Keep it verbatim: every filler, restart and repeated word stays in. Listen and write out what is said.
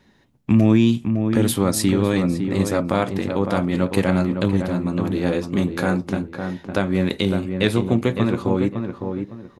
muy Muy persuasivo en persuasivo esa en parte, esa o también parte, lo que o eran las, también lo que uy, eran las las, uy, las manualidades, me manualidades, me encanta. encantan. También eh, También eso eh, cumple con el eso cumple Hobbit, con el Hobbit.